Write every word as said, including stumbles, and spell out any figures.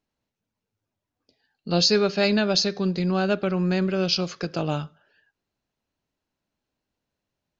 La seva feina va ser continuada per un membre de Softcatalà.